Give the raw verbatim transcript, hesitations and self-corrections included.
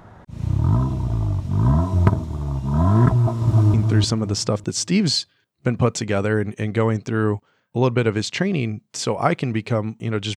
Through some of the stuff that Steve's been put together and, and going through a little bit of his training so I can become, you know, just